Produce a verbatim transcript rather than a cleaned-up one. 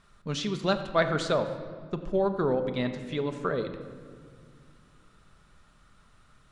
When she was left by herself, the poor girl began to feel afraid.